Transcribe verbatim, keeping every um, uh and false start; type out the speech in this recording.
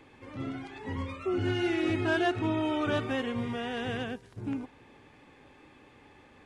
Ditele pure per me.